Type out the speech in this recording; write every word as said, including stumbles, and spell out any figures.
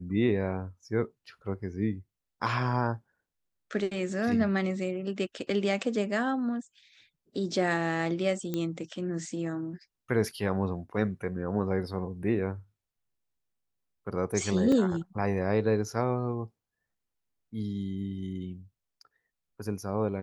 Día, ¿sí? Yo creo que sí. Ah, Por eso el sí. amanecer, el día que, el día que llegábamos y ya al día siguiente que nos íbamos. Pero es que íbamos a un puente, no íbamos a ir solo un día. Acuérdate que la, Sí, la idea era el sábado y pues el sábado de la